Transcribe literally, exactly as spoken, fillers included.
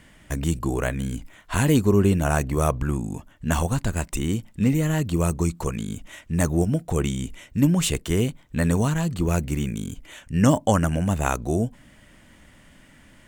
rangi ngũrani. Harĩa igũrũ rĩna rangi wa blue, naho gatagatĩ nĩ rĩa rangi wa ngoikoni, naguo mũkori nĩ mũceke na nĩ wa rangi wa ngirini, no onamo mathangũ